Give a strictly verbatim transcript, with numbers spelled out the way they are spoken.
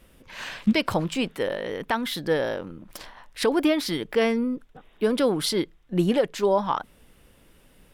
对恐惧的当时的守护天使跟永久武士离了桌哈。